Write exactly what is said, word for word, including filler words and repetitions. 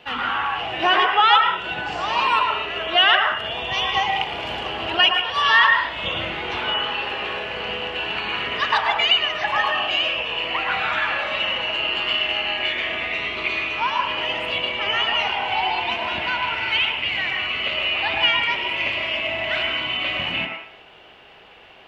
You having fun? Yeah? You like this stuff? Look at the name! Look at the name! Oh, the baby's getting higher! Look at it!